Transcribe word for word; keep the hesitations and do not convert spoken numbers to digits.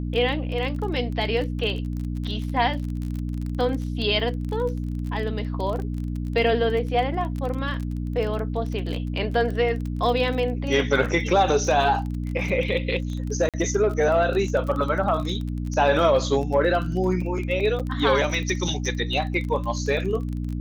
eran, eran comentarios que quizás son ciertos, a lo mejor, pero lo decía de la forma peor posible. Entonces, obviamente... Sí, pero es que claro, o sea, o sea, que eso es lo que daba risa, por lo menos a mí. O sea, de nuevo, su humor era muy, muy negro. Ajá. Y obviamente como que tenías que conocerlo